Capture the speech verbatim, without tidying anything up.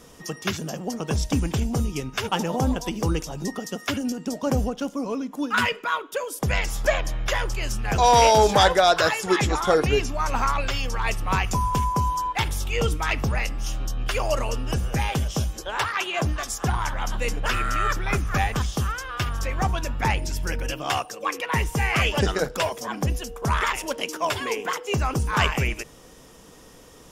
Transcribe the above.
But isn't I one of the Stephen King money, and I know I'm not the only clown who got the foot in the door. Gotta watch out for Harley Quinn. I'm about to spit, spit, joke is no Oh spit, my so god, that I switch was perfect. While Harley rides my excuse my French, you're on the bench. I am the star of the team, you play fetch. Stay rubbing the bank, just for a bit of Arkham. What can I say? I run on the Gotham, Prince of Crime. That's what they call me. Batsy's on time. I brave it.